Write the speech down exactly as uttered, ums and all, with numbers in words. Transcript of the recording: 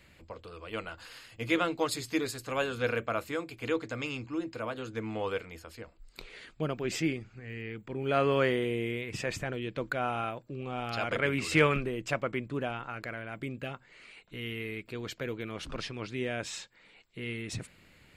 no porto de Baiona. En que van consistir eses traballos de reparación que creo que tamén incluen traballos de modernización? Bueno, pois sí, eh, por un lado eh, xa este ano lle toca unha revisión de chapa e pintura a Carabela Pinta, eh, que eu espero que nos próximos días eh, se